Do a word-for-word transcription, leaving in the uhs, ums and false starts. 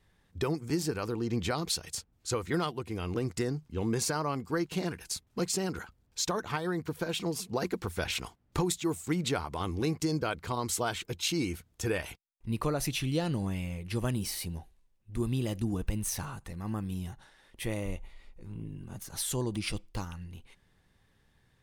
don't visit other leading job sites. So if you're not looking on LinkedIn, you'll miss out on great candidates like Sandra. Start hiring professionals like a professional. Post your free job on linkedin dot com slash achieve today. Nicola Siciliano è giovanissimo, duemiladue, pensate, mamma mia, cioè ha solo diciotto anni.